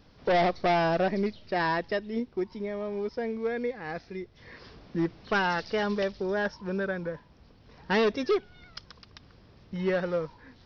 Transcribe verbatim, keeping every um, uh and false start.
Wah parah nih, cacat nih kucing sama musang gua nih asli. Dipakai sampai puas beneran dah. Ayo cicip. Iya loh.